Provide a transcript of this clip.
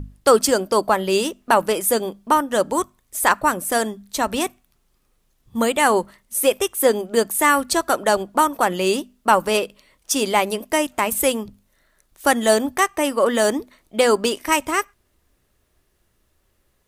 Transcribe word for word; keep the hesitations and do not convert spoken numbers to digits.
Tổ trưởng Tổ Quản lý Bảo vệ rừng Bon Rờ Bút, xã Quảng Sơn cho biết. Mới đầu, diện tích rừng được giao cho cộng đồng Bon quản lý, bảo vệ chỉ là những cây tái sinh. Phần lớn các cây gỗ lớn đều bị khai thác